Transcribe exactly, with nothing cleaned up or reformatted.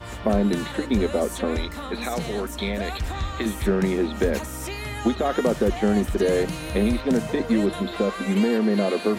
find intriguing about Tony is how organic his journey has been. We talk about that journey today, and he's going to fit you with some stuff that you may or may not have heard